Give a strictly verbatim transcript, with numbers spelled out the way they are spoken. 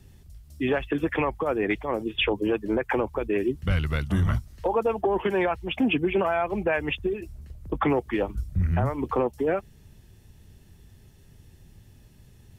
izləşdirici knopka deyirik. Ona biz şovuca dilində knopka deyirik. Bəli, bəli, düymə. O qədər bir qorxu ilə yatmışdım ki, bir gün ayağım dəymişdi bu knopkaya. Həmən bu knopkaya.